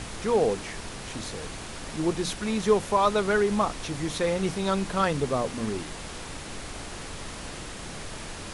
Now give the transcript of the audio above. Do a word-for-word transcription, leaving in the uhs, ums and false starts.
George, she said, you will displease your father very much if you say anything unkind about Marie.